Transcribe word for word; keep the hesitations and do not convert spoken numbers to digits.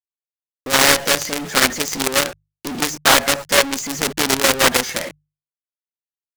via the Saint Francis River. It is part of the Mississippi River watershed.